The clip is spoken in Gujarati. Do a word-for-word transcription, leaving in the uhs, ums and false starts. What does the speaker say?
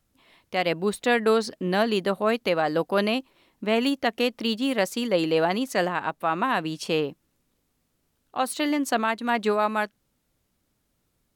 ત્યારે બૂસ્ટર ડોઝ ન લીધો હોય તેવા લોકોને વહેલી તકે ત્રીજી રસી લઈ લેવાની સલાહ આપવામાં આવી છે. ઓસ્ટ્રેલિયન સમાજમાં જોવા મળ